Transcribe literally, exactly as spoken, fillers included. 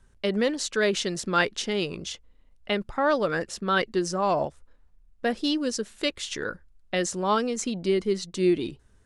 Administrations might change, and parliaments might dissolve, but he was a fixture as long as he did his duty.